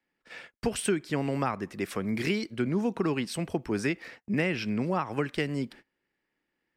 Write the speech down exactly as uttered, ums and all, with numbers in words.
Pour ceux qui en ont marre des téléphones gris, de nouveaux coloris sont proposés, neige noire volcanique,